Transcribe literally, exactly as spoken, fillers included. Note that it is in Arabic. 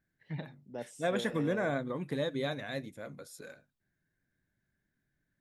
لا بس يا باشا، كلنا آه، بنعوم كلابي يعني عادي، فاهم؟ بس